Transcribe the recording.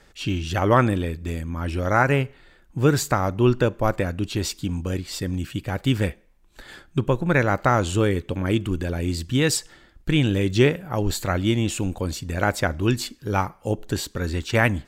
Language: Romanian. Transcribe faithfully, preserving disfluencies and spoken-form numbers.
și jaloanele de majorare, vârsta adultă poate aduce schimbări semnificative. După cum relata Zoe Tomaidu de la S B S, prin lege, australienii sunt considerați adulți la optsprezece ani.